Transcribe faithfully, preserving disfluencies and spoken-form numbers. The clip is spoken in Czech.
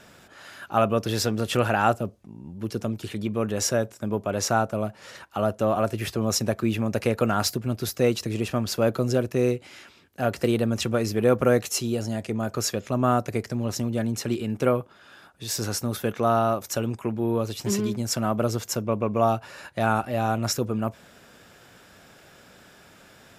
Ale bylo to, že jsem začal hrát a buď to tam těch lidí bylo deset nebo padesát, ale, ale, to, ale teď už to mám vlastně takový, že mám taky jako nástup na tu stage, takže když mám svoje koncerty, který jdeme třeba i s videoprojekcí a s nějakýma jako světlama, tak je k tomu vlastně udělaný celý intro, že se zasnou světla v celém klubu a začne mm. se dít něco na obrazovce, blablabla. Já, já nastoupím na